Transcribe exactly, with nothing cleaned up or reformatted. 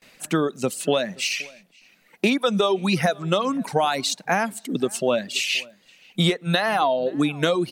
after the flesh. Even though we have known Christ after the flesh, yet now we know